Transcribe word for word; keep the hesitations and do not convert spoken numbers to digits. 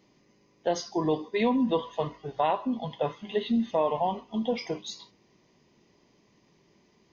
Das Kolloquium wird von privaten und öffentlichen Förderern unterstützt.